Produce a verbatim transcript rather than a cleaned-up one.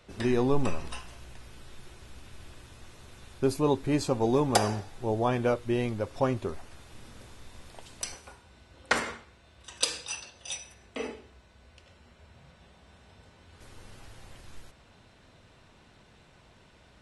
the aluminum. This little piece of aluminum will wind up being the pointer.